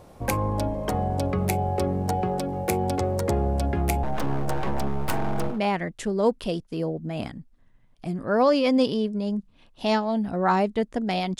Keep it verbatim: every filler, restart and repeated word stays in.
Matter to locate the old man, and early in the evening Helen arrived at the mansion